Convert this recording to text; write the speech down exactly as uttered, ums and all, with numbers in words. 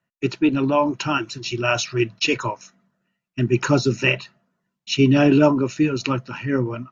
It's been a long time since she last read Chekhov, and because of that, she no longer feels like the heroine